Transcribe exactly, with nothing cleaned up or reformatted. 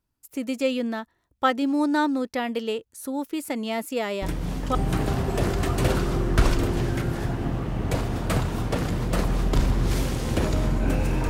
സ്ഥിതിചെയ്യുന്ന പതിമൂന്നാം നൂറ്റാണ്ടിലെ സൂഫി സന്യാസിയായ ഖ്വാജ